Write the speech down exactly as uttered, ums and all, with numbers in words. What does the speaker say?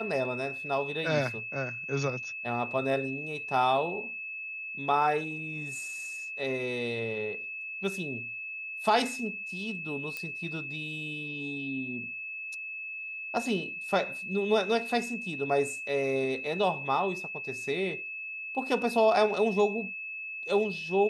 panela, né? No final vira É, isso. é, exato. É uma panelinha e tal, mas é, tipo assim, faz sentido no sentido de assim, fa- não, não é, não é que faz sentido, mas é, é normal isso acontecer, porque o pessoal é um, é um jogo, é um jogo